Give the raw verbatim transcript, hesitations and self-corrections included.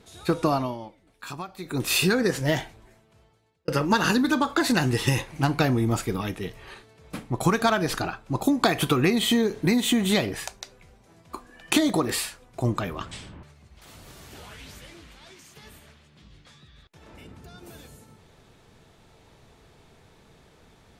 ちょっとあのカバッチ君強いですね。ちょっとまだ始めたばっかしなんでね、何回も言いますけど相手、まあ、これからですから、まあ、今回ちょっと練習練習試合です。稽古です今回は。